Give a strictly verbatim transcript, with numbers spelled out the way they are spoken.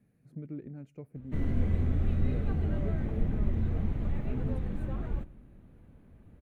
Inhaltsstoffe, die